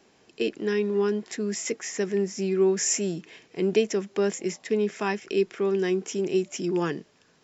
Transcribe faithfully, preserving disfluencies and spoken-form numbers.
eight nine one two six seven Zero C and Date of birth IS twenty five April nineteen Eighty One